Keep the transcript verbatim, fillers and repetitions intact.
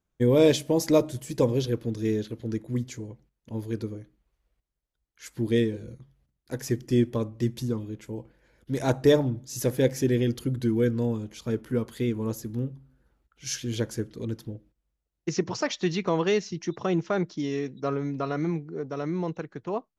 Et ouais, je pense là tout de suite, en vrai, je répondrais, je répondrais que oui, tu vois. En vrai de vrai. Je pourrais euh, accepter par dépit, en vrai, tu vois. Mais à terme, si ça fait accélérer le truc de ouais, non, euh, tu travailles plus après, et voilà, c'est bon, j- j'accepte, honnêtement. Et c'est pour ça que je te dis qu'en vrai, si tu prends une femme qui est dans le, dans la même, dans la même mentale que toi,